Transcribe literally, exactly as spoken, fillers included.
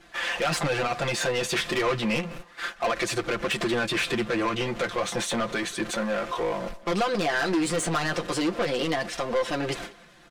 Jasné, že na tenise nie ste štyri hodiny, ale keď si to prepočítate na tie štyri päť hodín, tak vlastne ste na tej istej cene ako... Podľa mňa my by sme sa mali na to pozrieť úplne inak v tom golfe. My by...